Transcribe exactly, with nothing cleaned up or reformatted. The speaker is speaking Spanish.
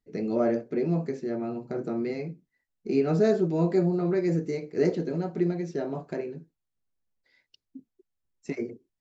Tengo varios primos que se llaman Oscar también. Y no sé, supongo que es un nombre que se tiene. De hecho, tengo una prima que se llama Oscarina. Sí.